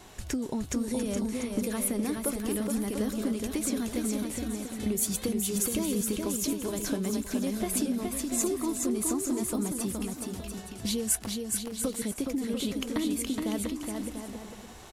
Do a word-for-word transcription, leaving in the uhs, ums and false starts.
Tout en temps réel, grâce à n'importe quel ordinateur connecté sur Internet. Le système J S K a été conçu pour être manipulé facilement, sans grande connaissance en informatique. G S K, progrès technologique indiscutable.